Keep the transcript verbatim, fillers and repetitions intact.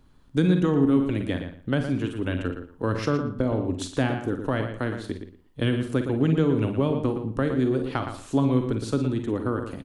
Then the door would open again, messengers would enter, or a sharp bell would stab their quiet privacy, and it was like a window in a well-built, brightly lit house flung open suddenly to a hurricane.